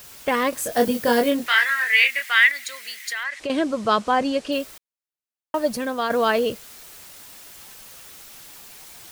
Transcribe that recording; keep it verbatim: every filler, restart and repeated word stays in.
Tax अधिकारियुनि पारां red पाइण जो वीचार कंहिं बि वापारीअ खे विझण वारो आहे।